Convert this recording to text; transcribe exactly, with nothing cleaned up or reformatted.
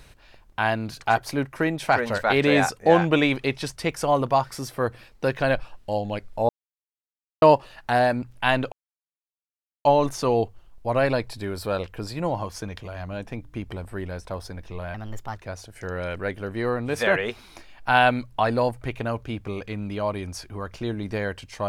and absolute cringe factor. Cringe factor it is yeah, unbelievable. Yeah. It just ticks all the boxes for the kind of oh my oh, no, um, and also what I like to do as well, because you know how cynical I am, and I think people have realised how cynical I am on this podcast. If you're a regular viewer and listener, very. Um, I love picking out people in the audience who are clearly there to try